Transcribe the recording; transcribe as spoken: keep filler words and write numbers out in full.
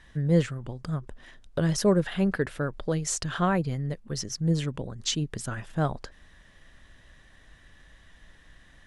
Miserable dump, but I sort of hankered for a place to hide in that was as miserable and cheap as I felt.